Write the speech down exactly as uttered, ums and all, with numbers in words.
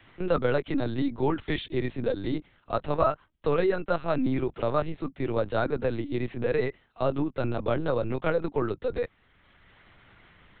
ಇಂದ ಬೆಳಕಿನಲ್ಲಿ gold fish ಇರಿಸಿದಲ್ಲಿ ಅಥವಾ ತೊರೆಯಂತಹ ನೀರು ಪ್ರವಹಿಸುತ್ತಿರುವ ಜಾಗದಲ್ಲಿ ಇರಿಸಿದರೆ ಅದು ತನ್ನ ಬಣ್ಣವನ್ನು ಕಳೆದುಕೊಳ್ಳುತ್ತದೆ.